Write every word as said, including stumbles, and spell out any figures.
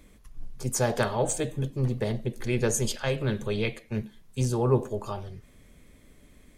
Die Zeit darauf widmeten die Bandmitglieder sich eigenen Projekten wie Soloprogrammen.